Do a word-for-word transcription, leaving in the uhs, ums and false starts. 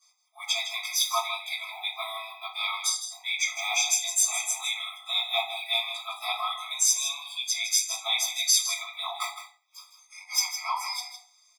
which I think is funny given we learn about the Major Ash's insides later, that at the end of that argument scene, he takes a nice big swig of milk. Is it milk?